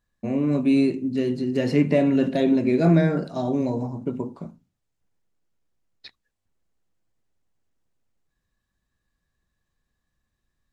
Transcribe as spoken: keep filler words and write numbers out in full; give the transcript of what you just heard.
हूँ अभी। ज, ज, जैसे ही टाइम टाइम लगेगा मैं आऊंगा वहां पे पक्का।